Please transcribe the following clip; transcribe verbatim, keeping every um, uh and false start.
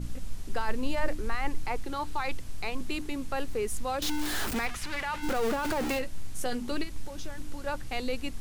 Garnier men Acno fight anti pimple face wash, Maxvida प्रौढां खातीर संतुलित पोशण पूरक हें लेगीत